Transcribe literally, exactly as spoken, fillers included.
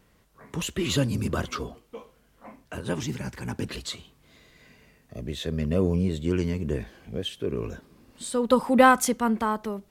Pospíš za nimi, Barčo. A zavři vrátka na petlici. Aby se mi neuhnízdili někde ve stodole. Jsou to chudáci, pan táto.